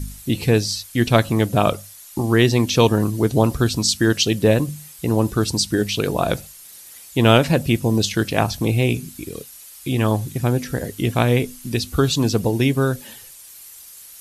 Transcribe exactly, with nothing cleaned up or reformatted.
because you're talking about raising children with one person spiritually dead and one person spiritually alive. You know, I've had people in this church ask me, hey, you know, if I'm a tra- if I this person is a believer,